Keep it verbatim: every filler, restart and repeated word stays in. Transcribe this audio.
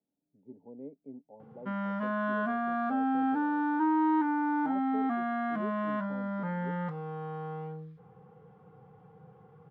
जिन्होंने इन ऑनलाइन